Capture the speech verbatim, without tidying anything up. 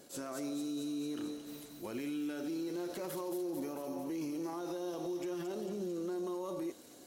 سعير وللذين كفروا بربهم عذاب جهنم وبئس